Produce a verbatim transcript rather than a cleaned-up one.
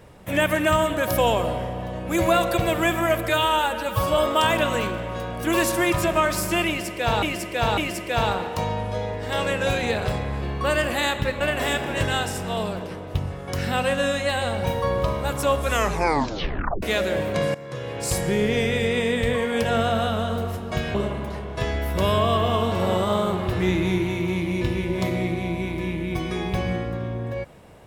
Never known before. We welcome the river of God to flow mightily through the streets of our cities, God. He's God. He's God. Hallelujah. Let it happen. Let it happen in us, Lord. Hallelujah. Let's open our hearts together. Spirit of God, fall on me.